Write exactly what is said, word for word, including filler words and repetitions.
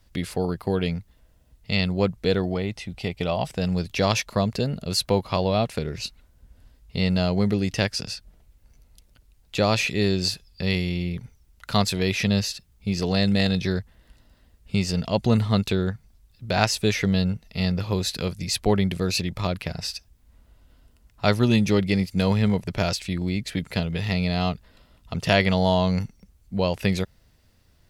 before recording. And what better way to kick it off than with Josh Crumpton of Spoke Hollow Outfitters in uh, Wimberley, Texas. Josh is a conservationist. He's a land manager. He's an upland hunter, bass fisherman, and the host of the Sporting Diversity podcast. I've really enjoyed getting to know him over the past few weeks. We've kind of been hanging out. I'm tagging along while things are